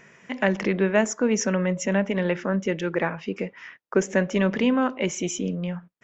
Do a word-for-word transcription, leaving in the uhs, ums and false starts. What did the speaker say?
Altri due vescovi sono menzionati nelle fonti agiografiche: Costantino I e Sisinio.